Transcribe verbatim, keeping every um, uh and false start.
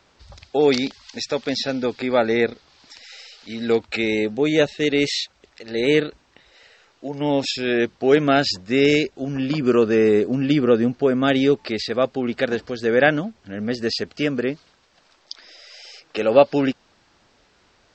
hoy he estado pensando que iba a leer y lo que voy a hacer es leer unos eh, poemas de un libro de un libro de un poemario que se va a publicar después de verano, en el mes de septiembre, que lo va a publicar